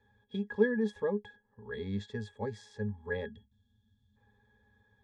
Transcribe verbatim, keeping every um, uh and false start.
He cleared his throat, raised his voice, and read.